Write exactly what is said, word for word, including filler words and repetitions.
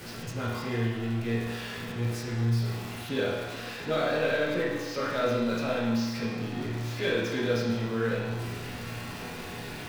it's not clear, you didn't get mixed signals. Yeah. No, and I think sarcasm at times can be good. It's good to have some humor, and